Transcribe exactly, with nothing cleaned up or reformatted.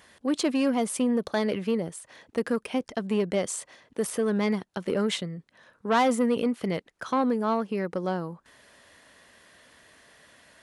Which of you has seen the planet Venus, the coquette of the abyss, the Sillimena of the ocean, rise in the infinite, calming all here below?